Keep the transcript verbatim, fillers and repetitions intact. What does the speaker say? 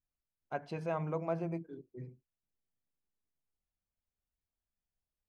अच्छे से हम लोग मजे भी करते।